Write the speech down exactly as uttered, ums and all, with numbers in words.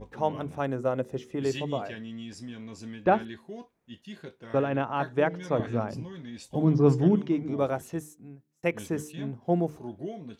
Kaum an feine Sahne-Fischfilet vorbei. Das soll eine Art Werkzeug sein, um unsere Wut gegenüber Rassisten, Sexisten, Homophoben